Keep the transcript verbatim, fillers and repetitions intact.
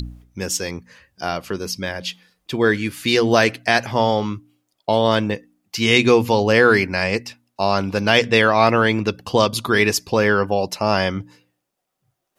missing uh, for this match, to where you feel like at home on Diego Valeri night, on the night they are honoring the club's greatest player of all time,